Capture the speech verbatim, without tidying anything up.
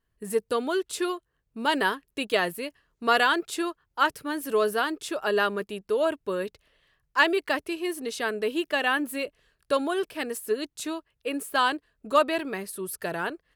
زِ توٚمُل چھُ مَنَع تِکیٛازِ مَران چھُ اَتھ منٛز روزان چھُ علامتی طور پٲٹھۍ اَمہِ کَتھِ ہٕنٛز نشاندہی کران زِ توٚمُل کھٮ۪نہٕ سۭتۍ چھُ اِنسان گۄبٮ۪ر محسوٗس کران۔